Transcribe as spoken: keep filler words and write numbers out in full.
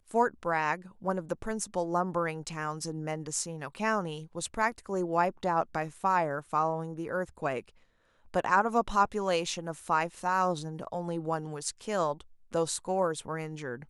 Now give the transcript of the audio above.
Fort Bragg, one of the principal lumbering towns in Mendocino County, was practically wiped out by fire following the earthquake, but out of a population of five thousand, only one was killed, though scores were injured.